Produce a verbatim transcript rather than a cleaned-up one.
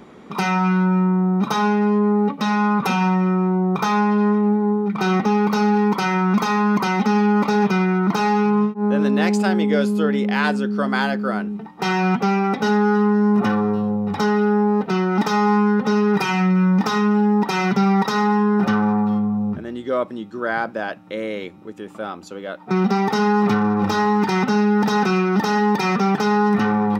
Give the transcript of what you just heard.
Then the next time he goes through it, he adds a chromatic run. And then you go up and you grab that A with your thumb. So we got...